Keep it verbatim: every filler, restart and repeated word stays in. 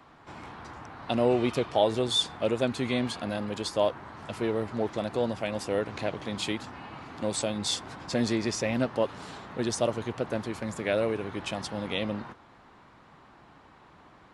I know we took positives out of them two games, and then we just thought if we were more clinical in the final third and kept a clean sheet, I know it sounds, sounds easy saying it, but we just thought if we could put them two things together, we'd have a good chance of winning the game. And